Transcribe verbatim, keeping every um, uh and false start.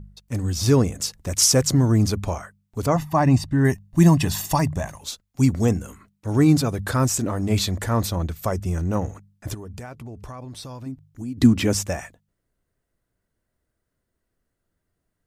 and resilience that sets Marines apart. With our fighting spirit, we don't just fight battles, we win them. Marines are the constant our nation counts on to fight the unknown. And through adaptable problem solving, we do just that.